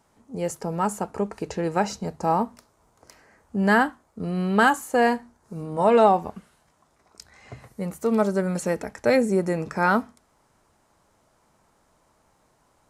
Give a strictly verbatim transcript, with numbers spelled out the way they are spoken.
jest to masa próbki, czyli właśnie to, na masę molową. Więc tu może zrobimy sobie tak, to jest jedynka,